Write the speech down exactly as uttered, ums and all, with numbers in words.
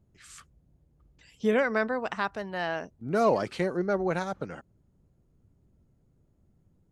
You don't remember what happened to... No, I can't remember what happened to her.